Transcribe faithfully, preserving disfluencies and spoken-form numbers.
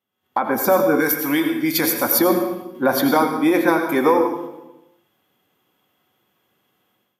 A pesar de destruir dicha estación, la ciudad vieja quedó